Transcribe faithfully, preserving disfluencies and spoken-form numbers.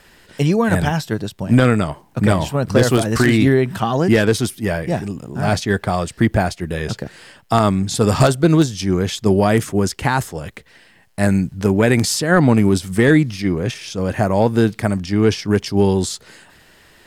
And you weren't and, a pastor at this point? No, no, no. Okay, no. I just want to clarify. This was, this pre, was you're in college? Yeah, this was, yeah, yeah. last right. year of college, pre-pastor days. Okay. Um, so the husband was Jewish, the wife was Catholic, and the wedding ceremony was very Jewish, so it had all the kind of Jewish rituals.